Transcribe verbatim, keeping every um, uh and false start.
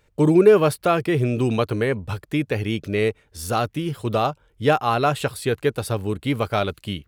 قرون وسطی کے ہندو مت میں بھکتی تحریک نے ذاتی خدا یا اعلی شخصیت کے تصور کی وکالت کی۔